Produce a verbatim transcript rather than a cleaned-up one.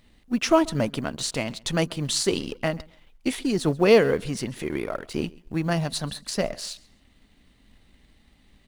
We try to make him understand, to make him see, and if he is aware of his inferiority, we may have some success.